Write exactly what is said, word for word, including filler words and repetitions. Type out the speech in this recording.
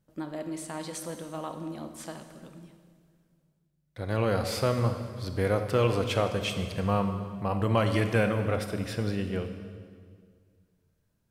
na vernisáže sledovala umělce a podobně. Danielo, já jsem sběratel, začátečník. Nemám, mám doma jeden obraz, který jsem zdědil.